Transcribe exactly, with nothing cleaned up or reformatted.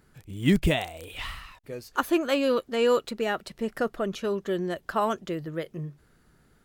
U K. I think they they ought to be able to pick up on children that can't do the written